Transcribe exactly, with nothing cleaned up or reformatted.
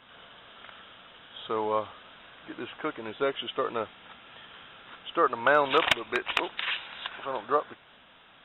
So uh, get this cooking. It's actually starting to starting to mound up a little bit. Oh, if I don't drop the